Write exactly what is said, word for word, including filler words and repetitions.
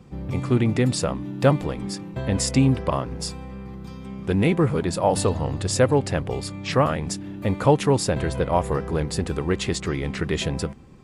including dim sum, dumplings, and steamed buns. The neighborhood is also home to several temples, shrines, and cultural centers that offer a glimpse into the rich history and traditions of